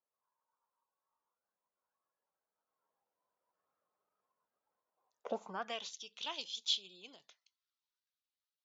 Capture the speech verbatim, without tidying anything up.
Краснодарский край вечеринок.